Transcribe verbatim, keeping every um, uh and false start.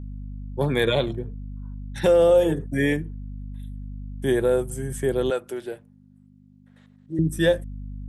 Poner algo. Ay, sí. Sí, era, sí, sí era la tuya. Ciencia